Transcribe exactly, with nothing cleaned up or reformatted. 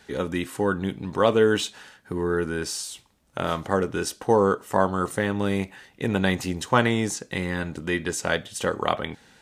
of the four Newton brothers, who were this um, part of this poor farmer family in the nineteen twenties, and they decide to start robbing.